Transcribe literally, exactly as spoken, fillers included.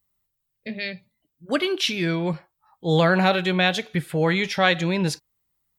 Mm-hmm. Wouldn't you learn how to do magic before you try doing this